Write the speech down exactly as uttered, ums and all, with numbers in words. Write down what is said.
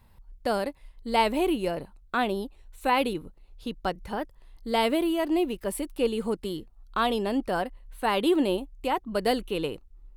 तर लॅव्हेरियर आणि फॅडिव ही पद्धत लॅव्हेरियरने विकसित केली होती आणि नंतर फॅडिवने त्यात बदल केले.